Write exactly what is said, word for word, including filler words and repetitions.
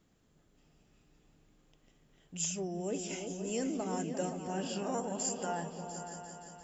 джой не надо пожалуйста